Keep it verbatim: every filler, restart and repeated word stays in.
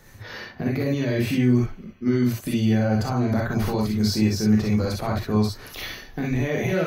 And again, you know, if you move the uh, timeline back and forth, you can see it's emitting those particles. And here, here